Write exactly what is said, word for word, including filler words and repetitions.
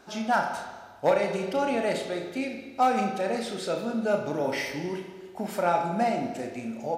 imaginat. Ori editorii respectivi au interesul să vândă broșuri cu fragmente din